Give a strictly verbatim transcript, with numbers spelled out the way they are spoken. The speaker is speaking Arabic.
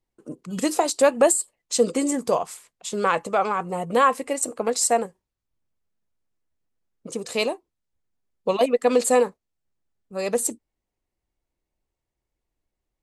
بتدفع اشتراك بس عشان تنزل تقف، عشان مع تبقى مع ابنها. ابنها على فكره لسه ما كملش سنه. انت متخيله؟ والله بكمل سنه. هي بس